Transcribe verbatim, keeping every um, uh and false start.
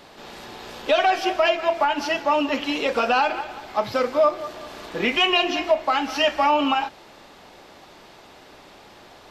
एउटा सिपाहीको पाँच सय पाउन्डदेखि एक हजार, अफसरको रिटेन्डेन्सीको पाँच सय पाउन्डमा